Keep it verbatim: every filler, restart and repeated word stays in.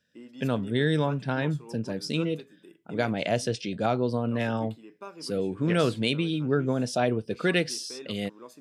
It's been a very long time since I've seen it. I've got my S S G goggles on now, so who knows, maybe we're going to side with the critics and